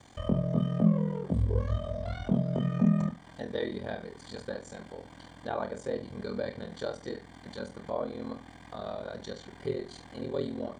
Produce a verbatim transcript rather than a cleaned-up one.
And there you have it. It's just that simple. Now, like I said, you can go back and adjust it, adjust the volume, uh, adjust your pitch, any way you want.